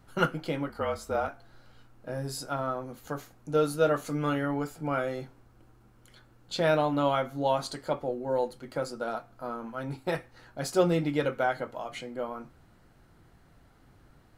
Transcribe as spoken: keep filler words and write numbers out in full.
and I came across that. As um, for those that are familiar with my channel know, I've lost a couple worlds because of that. Um, I need, I still need to get a backup option going.